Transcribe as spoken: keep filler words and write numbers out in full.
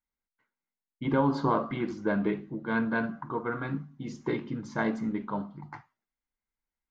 It also appears that the Ugandan government is taking sides in the conflict.